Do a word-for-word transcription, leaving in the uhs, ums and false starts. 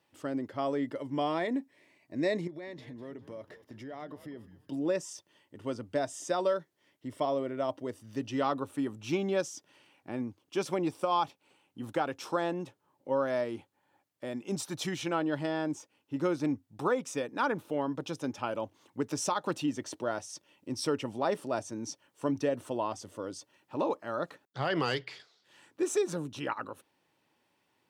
friend and colleague of mine. And then he went and wrote a book, The Geography of Bliss. It was a bestseller. He followed it up with The Geography of Genius. And just when you thought you've got a trend or a an institution on your hands, he goes and breaks it, not in form, but just in title, with the Socrates Express in search of life lessons from dead philosophers. Hello, Eric. Hi, Mike. This is a geography.